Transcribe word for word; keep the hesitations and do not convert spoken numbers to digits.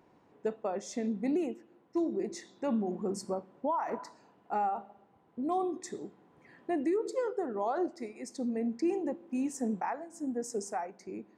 The Persian belief to which the Mughals were quite uh, known to. The duty of the royalty is to maintain the peace and balance in the society